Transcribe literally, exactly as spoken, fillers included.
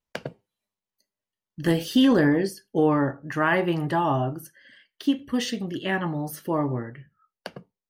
The "heelers", or driving dogs, keep pushing the animals forward.